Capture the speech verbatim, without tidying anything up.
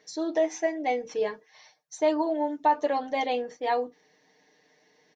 su descendencia según un patrón de herencia autosómico.